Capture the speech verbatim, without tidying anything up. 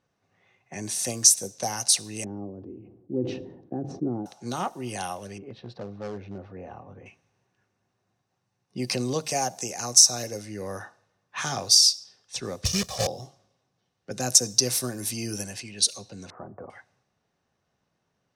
and thinks that that's reality, which that's not, not reality, it's just a version of reality. You can look at the outside of your house through a peephole, but that's a different view than if you just open the front door.